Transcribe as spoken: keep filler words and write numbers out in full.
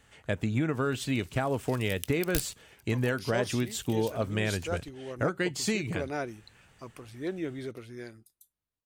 at the University of California at Davis in their Graduate School of Management. Eric, great to see you again.